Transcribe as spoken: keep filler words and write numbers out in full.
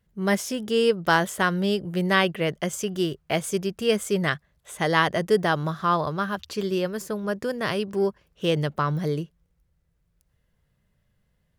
ꯃꯁꯤꯒꯤ balsamic vinaigrette ꯑꯁꯤꯒꯤ ꯑꯦꯁꯤꯗꯤꯇꯤ ꯑꯁꯤꯅ ꯁꯂꯥꯗ ꯑꯗꯨꯗ ꯃꯍꯥꯎ ꯑꯃ ꯍꯥꯞꯆꯤꯜꯂꯤ ꯑꯃꯁꯨꯡ ꯃꯗꯨꯅ ꯑꯩꯕꯨ ꯍꯦꯟꯅ ꯄꯥꯝꯍꯜꯂꯤ꯫